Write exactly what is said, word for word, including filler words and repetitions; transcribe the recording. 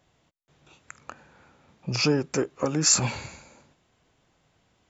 джой ты алиса